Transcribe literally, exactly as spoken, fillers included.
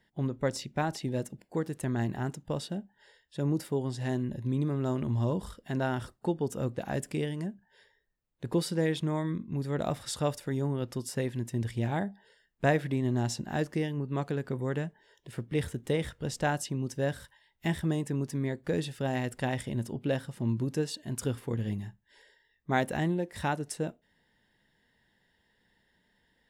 om de participatiewet op korte termijn aan te passen. Zo moet volgens hen het minimumloon omhoog en daaraan gekoppeld ook de uitkeringen. De kostendelersnorm moet worden afgeschaft voor jongeren tot zevenentwintig jaar. Bijverdienen naast een uitkering moet makkelijker worden. De verplichte tegenprestatie moet weg. En gemeenten moeten meer keuzevrijheid krijgen in het opleggen van boetes en terugvorderingen. Maar uiteindelijk gaat het ze